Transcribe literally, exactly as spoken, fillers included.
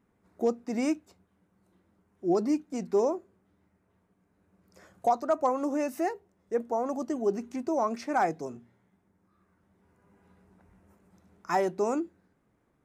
কর্তৃক অধিকৃত কতটা পরমাণু হয়েছে? এই পরমাণু কর্তৃক অধিকৃত অংশের আয়তন আয়তন